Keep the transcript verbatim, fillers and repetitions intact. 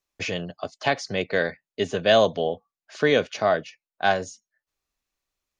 version of TextMaker is available free of charge as